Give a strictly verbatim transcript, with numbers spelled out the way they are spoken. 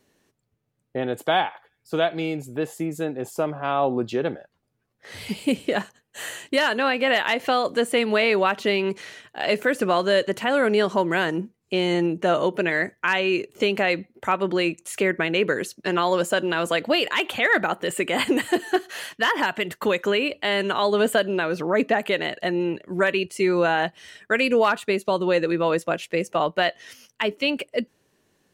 and it's back. So that means this season is somehow legitimate. yeah. Yeah, no, I get it. I felt the same way watching, uh, first of all, the, the Tyler O'Neill home run in the opener. I think I probably scared my neighbors. And all of a sudden I was like, wait, I care about this again. That happened quickly. And all of a sudden I was right back in it and ready to uh, ready to watch baseball the way that we've always watched baseball. But I think